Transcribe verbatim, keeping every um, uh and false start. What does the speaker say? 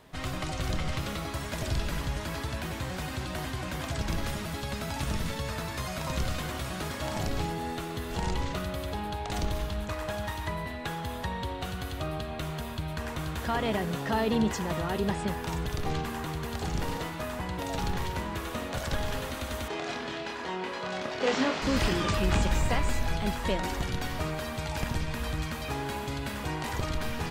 彼らに帰り道などありません。There's no proof in between success and failure.